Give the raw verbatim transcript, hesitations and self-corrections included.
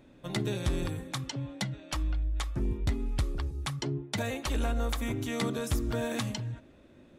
Painkiller no fit kill this pain.